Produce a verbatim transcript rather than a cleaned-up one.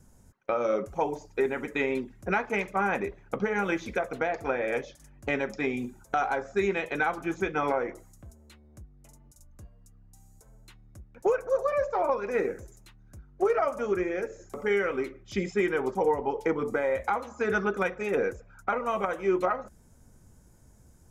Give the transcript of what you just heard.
uh, post and everything, and I can't find it. Apparently, she got the backlash and everything. Uh, I seen it, and I was just sitting there like, what, what, what is all of this? We don't do this. Apparently, she seen it was horrible. It was bad. I was just sitting there looking like this. I don't know about you, but I was